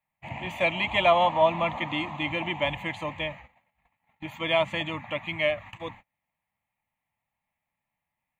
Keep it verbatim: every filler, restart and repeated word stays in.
इस सरली के अलावा वॉलमार्ट के दी, दीगर भी बेनिफिट्स होते हैं, जिस वजह से जो ट्रकिंग है वो